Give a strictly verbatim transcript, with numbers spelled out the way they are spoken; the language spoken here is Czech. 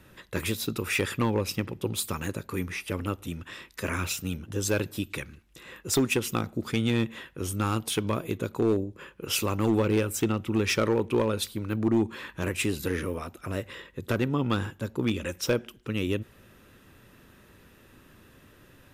Takže se to všechno vlastně potom stane takovým šťavnatým, krásným dezertíkem. Současná kuchyně zná třeba i takovou slanou variaci na tuhle šarlotu, ale s tím nebudu radši zdržovat. Ale tady máme takový recept úplně jednoduchý.